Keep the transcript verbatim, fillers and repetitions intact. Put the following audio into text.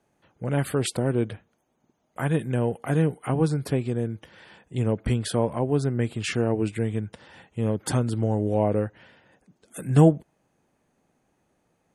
when I first started, I didn't know, I didn't, I wasn't taking in, you know, pink salt. I wasn't making sure I was drinking, you know, tons more water. No,